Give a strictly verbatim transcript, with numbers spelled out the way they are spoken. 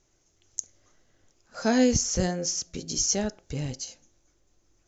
хайсенс пятьдесят пять